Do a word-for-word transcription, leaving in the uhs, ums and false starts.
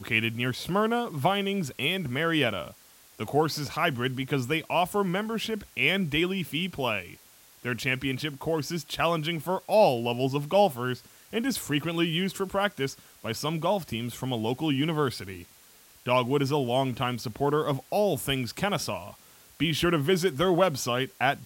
Located near Smyrna, Vinings, and Marietta. The course is hybrid because they offer membership and daily fee play. Their championship course is challenging for all levels of golfers and is frequently used for practice by some golf teams from a local university. Dogwood is a longtime supporter of all things Kennesaw. Be sure to visit their website at